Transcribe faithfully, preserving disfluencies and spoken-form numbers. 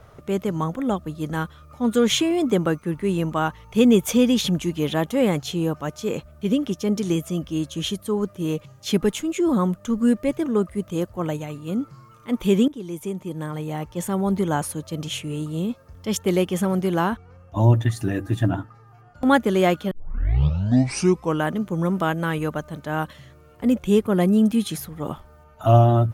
Pete Mangpo Lokbayina, Konzor Sheyun Demba Gyurgyu Yimba, Teni Tseri Shimjugi Rajoyan Chiyo Bache, Tirinki Chanti Lezingi, Jishi Tsowote, Chiba Chunju Ham, Tugu Pete Lokyu Te Kolayayin, and Tirinki Lezinti Nalaya, Kesamondula So Chanti Shueyin, Tashtele Kesamondula, Oh, Tashtele Tuchana. Umatele Yakin Musu Kola, Pumramba Na Yobatanta, and it take Kola Ning Duji Suro. Uh,